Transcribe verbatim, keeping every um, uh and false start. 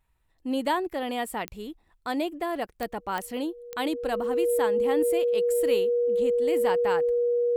निदान करण्यासाठी अनेकदा रक्त तपासणी आणि प्रभावित सांध्यांचे एक्स रे घेतले जातात.